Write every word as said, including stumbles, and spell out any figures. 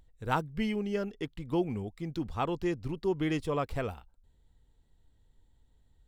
Rugby union একটি গৌণ কিন্তু ভারতে দ্রুত বেড়ে চলা খেলা।